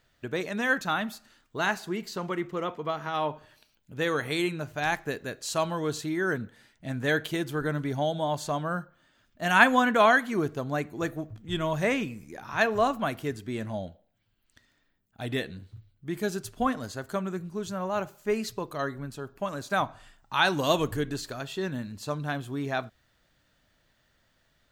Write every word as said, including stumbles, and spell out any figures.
debate. And there are times, last week somebody put up about how they were hating the fact that, that summer was here and, and their kids were going to be home all summer. And I wanted to argue with them like, like, you know, hey, I love my kids being home. I didn't, because it's pointless. I've come to the conclusion that a lot of Facebook arguments are pointless. Now, I love a good discussion, and sometimes we have